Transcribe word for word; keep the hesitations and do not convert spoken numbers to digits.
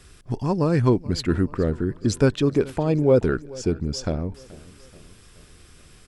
Well, all I hope, Mister Hoopdriver, is that you'll get fine weather, said Miss Howe.